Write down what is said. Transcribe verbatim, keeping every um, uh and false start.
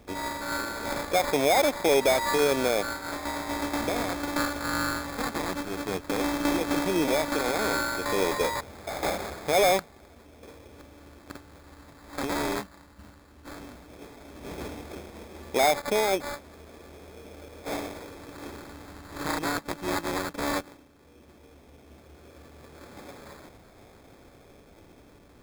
Got some water flow back there in the back. I'm going to continue walking around just a little bit. Hello? Mm-hmm. Last chance.